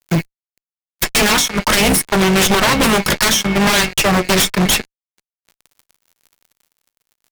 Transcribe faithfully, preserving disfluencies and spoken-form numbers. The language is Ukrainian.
і нашому українському, і міжнародному, про те, що немає нічого більш тимчасового.